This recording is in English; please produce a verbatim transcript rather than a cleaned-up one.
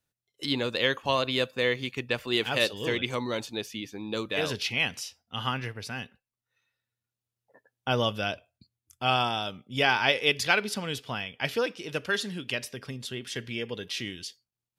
you know, the air quality up there, he could definitely have Absolutely. hit thirty home runs in a season, no doubt. There's a chance, a hundred percent. I love that. Um, yeah, I, it's got to be someone who's playing. I feel like the person who gets the clean sweep should be able to choose